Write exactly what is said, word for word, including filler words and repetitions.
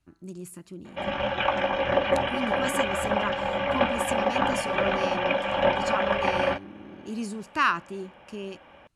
negli Stati Uniti. Quindi queste mi sembra complessivamente sono le, diciamo, le, i risultati che